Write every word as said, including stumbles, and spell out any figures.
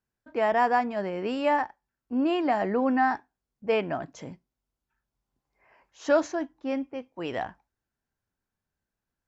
te hará daño de día, ni la luna de noche. Yo soy quien te cuida.